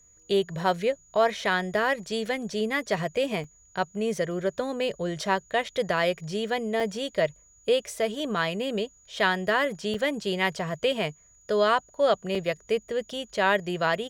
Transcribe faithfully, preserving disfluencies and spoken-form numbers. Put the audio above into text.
एक भव्य और शानदार जीवन जीना चाहते हैं, अपनी ज़रूरतों में उलझा कष्टदायक जीवन न जीकर, एक सही मायने में शानदार जीवन जीना चाहते हैं, तो आपको अपने व्यक्तित्व की चारदीवारी